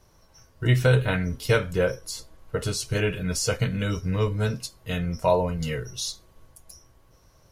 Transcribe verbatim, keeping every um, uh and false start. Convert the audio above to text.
Rifet and Kevdet participated in the Second New Movement in following years.